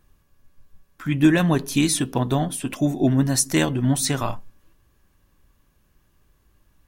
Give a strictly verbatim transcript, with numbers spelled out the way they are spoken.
Plus de la moitié cependant se trouve au monastère de Montserrat.